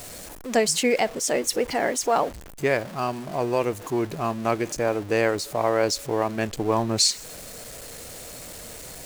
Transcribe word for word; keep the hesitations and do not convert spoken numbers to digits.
those two episodes with her as well. Yeah, um, a lot of good um, nuggets out of there as far as for um, mental wellness.